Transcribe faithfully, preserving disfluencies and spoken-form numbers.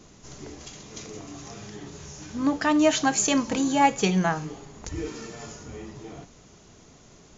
Ну конечно всем приятельно.